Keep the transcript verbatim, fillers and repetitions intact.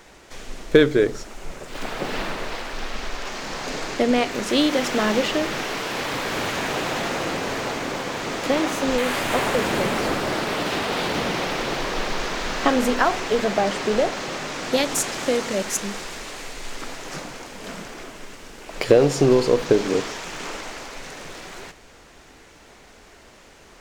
Pimpix. Bemerken Sie das Magische? Glänzen Octopus. Haben Sie auch Ihre Beispiele? Jetzt Pimpixen. Grenzenlos auf Pimpix.